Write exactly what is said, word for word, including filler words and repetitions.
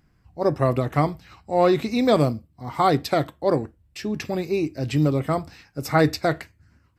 autoproud dot com, or you can email them uh, high tech auto two twenty-eight at gmail dot com. That's high tech